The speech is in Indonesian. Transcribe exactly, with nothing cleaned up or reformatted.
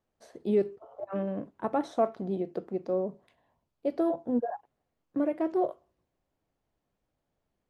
YouTube yang apa short di YouTube gitu. Itu enggak mereka tuh